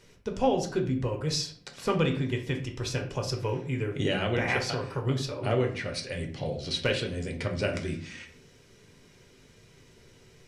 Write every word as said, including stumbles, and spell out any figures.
The polls could be bogus. Somebody could get fifty percent plus a vote, either yeah, I Bass or Caruso. I wouldn't trust any polls, especially if anything comes out of the